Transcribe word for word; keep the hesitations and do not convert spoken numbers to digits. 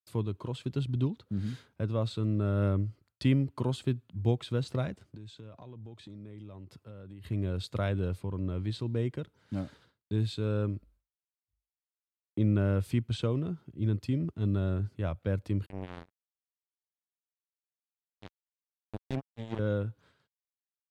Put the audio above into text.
voor de crossfitters bedoeld. Mm-hmm. Het was een uh, team crossfit boxwedstrijd. Dus uh, alle boxen in Nederland uh, die gingen strijden voor een uh, wisselbeker. Ja. Dus uh, in uh, vier personen in een team. En uh, ja, per team ging uh,